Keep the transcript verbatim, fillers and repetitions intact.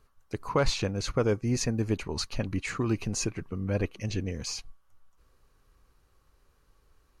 The question is whether these individuals can be truly considered mimetic engineers.